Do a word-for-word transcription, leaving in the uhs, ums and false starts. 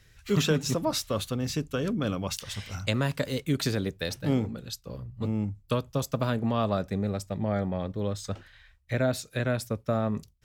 yksiselitteistä vastausta, niin sitten ei ole meillä vastausta tähän. En mä ehkä yksiselitteistä mm. mun mielestä ole. Mutta tuosta mm. vähän niin kuin maalailtiin, millaista maailmaa on tulossa. Eräs, eräs tota,